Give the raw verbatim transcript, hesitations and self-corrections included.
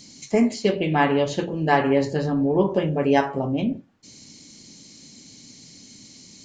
L'existència primària o secundària es desenvolupa invariablement?